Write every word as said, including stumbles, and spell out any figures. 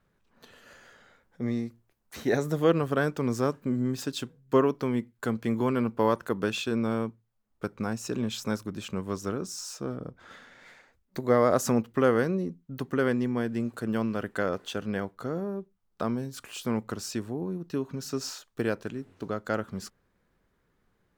Ами, и аз да върна времето назад, мисля, че първото ми къмпингуване на палатка беше на петнайсет или на шестнайсет годишна възраст. А, Тогава аз съм от Плевен и до Плевен има един каньон на река Чернелка. Там е изключително красиво и отидохме с приятели. Тогава карахме с